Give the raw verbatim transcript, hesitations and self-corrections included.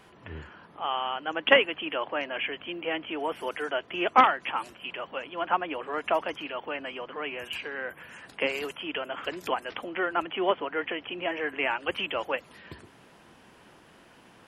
嗯。啊、呃，那么这个记者会呢，是今天据我所知的第二场记者会，因为他们有时候召开记者会呢，有的时候也是给记者呢很短的通知。那么据我所知，这今天是两个记者会。